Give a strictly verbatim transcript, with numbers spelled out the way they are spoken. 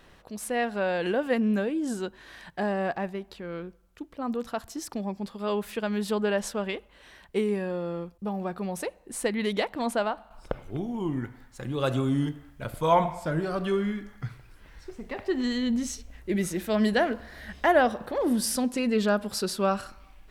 Concert euh, Love and Noise euh, avec euh, tout plein d'autres artistes qu'on rencontrera au fur et à mesure de la soirée. Et euh, bah on va commencer. Salut les gars, comment ça va ? Ça roule. Salut Radio U, la forme. Salut Radio U. Est-ce que c'est capté d'ici ? Eh bien c'est formidable. Alors, comment vous vous sentez déjà pour ce soir ?